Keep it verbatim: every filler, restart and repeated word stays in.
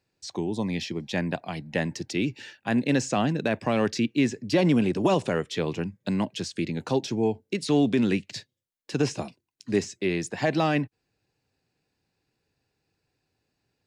schools on the issue of gender identity, and in a sign that their priority is genuinely the welfare of children and not just feeding a culture war, it's all been leaked to The Sun. This is the headline.